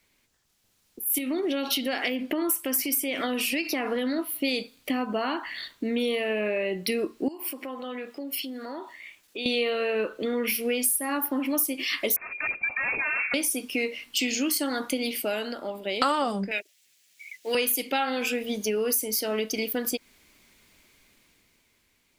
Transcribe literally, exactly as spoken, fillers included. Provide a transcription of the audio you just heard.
C'est bon, genre tu dois y pense parce que c'est un jeu qui a vraiment fait tabac, mais euh, de ouf pendant le confinement. Et euh, on jouait ça, franchement, c'est. C'est que tu joues sur un téléphone en vrai. Oh. Donc, euh, oui, c'est pas un jeu vidéo, c'est sur le téléphone. C'est